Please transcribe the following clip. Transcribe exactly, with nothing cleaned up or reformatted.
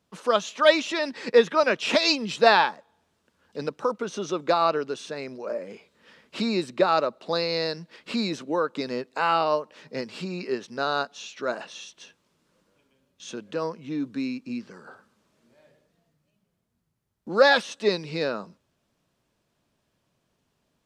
frustration is going to change that. And the purposes of God are the same way. He's got a plan. He's working it out. And He is not stressed. So don't you be either. Rest in Him.